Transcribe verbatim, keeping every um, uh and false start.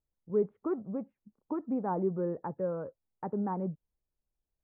which could which could be valuable at a at a managed